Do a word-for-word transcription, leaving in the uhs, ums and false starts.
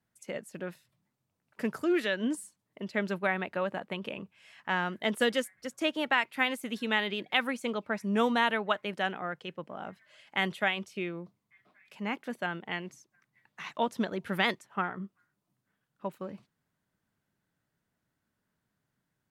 to sort of conclusions in terms of where I might go with that thinking. Um, and so just just taking it back, trying to see the humanity in every single person, no matter what they've done or are capable of, and trying to connect with them and ultimately prevent harm, hopefully.